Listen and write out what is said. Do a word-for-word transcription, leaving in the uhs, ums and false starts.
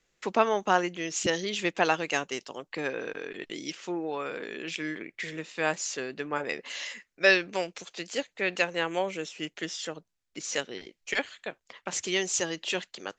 Faut pas m'en parler d'une série, je vais pas la regarder donc heu, il faut, heu, je le que je le fasse, heu, de moi-même. Bah, bon, pour te dire que dernièrement, je suis plus sur des séries turques, parce qu'il y a une série turque qui m'a